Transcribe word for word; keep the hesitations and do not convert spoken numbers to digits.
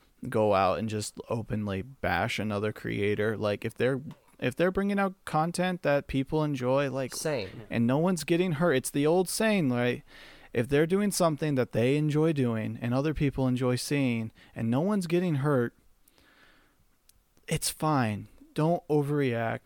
go out and just openly bash another creator. Like if they're if they're bringing out content that people enjoy, like same, and no one's getting hurt. It's the old saying, right? If they're doing something that they enjoy doing and other people enjoy seeing and no one's getting hurt, it's fine. Don't overreact.